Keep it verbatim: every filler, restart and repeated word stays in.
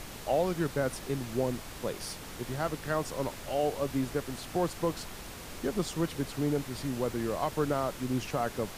all of your bets in one place. If you have accounts on all of these different sports books, you have to switch between them to see whether you're up or not. You lose track of